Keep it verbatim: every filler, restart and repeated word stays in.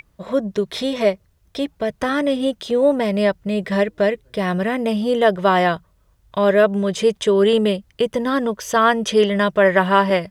बहुत दुखी है कि पता नहीं क्यों मैंने अपने घर पर कैमरा नहीं लगवाया और अब मुझे चोरी में इतना नुकसान झेलना पड़ रहा है।